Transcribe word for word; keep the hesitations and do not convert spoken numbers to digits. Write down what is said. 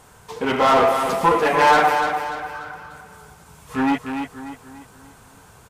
and about a foot and a half for each